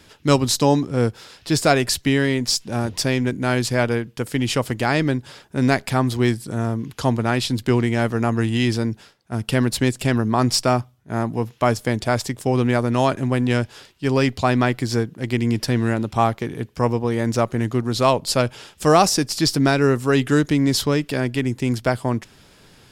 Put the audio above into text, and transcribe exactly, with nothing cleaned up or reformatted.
Melbourne Storm, uh, just that experienced uh, team that knows how to, to finish off a game, and, and that comes with um, combinations building over a number of years. And uh, Cameron Smith, Cameron Munster uh, were both fantastic for them the other night. And when your your lead playmakers are, are getting your team around the park, it, it probably ends up in a good result. So for us, it's just a matter of regrouping this week, uh, getting things back on.